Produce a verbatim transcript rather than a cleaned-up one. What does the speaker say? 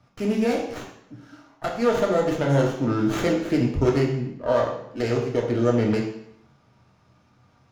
Kan I det? Og det var sådan noget, hvis man havde skulle selv finde på det og lave de der billeder med med.